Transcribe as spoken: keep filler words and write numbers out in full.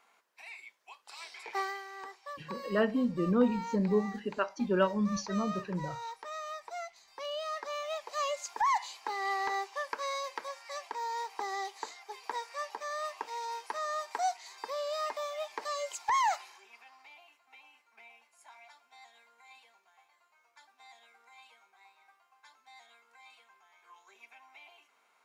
La ville de Neu-Isenburg fait partie de l'arrondissement d'Offenbach.